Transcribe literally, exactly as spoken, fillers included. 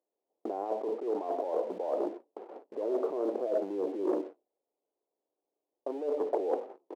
Now I fulfill my part for Barton. Don't contact me again. Unless, of course,